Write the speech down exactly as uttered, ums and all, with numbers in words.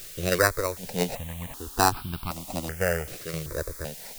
He had a rapid altercation in which his back and the pudding had a very strange epithet.